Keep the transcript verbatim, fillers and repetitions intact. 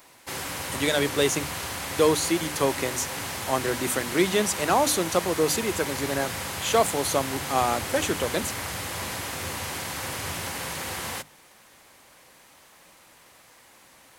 And you're going to be placing those city tokens on their different regions. And also on top of those city tokens, you're going to shuffle some uh, treasure tokens.